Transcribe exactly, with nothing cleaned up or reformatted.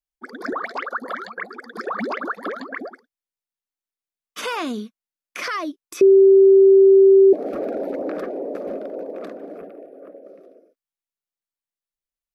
K. Kite.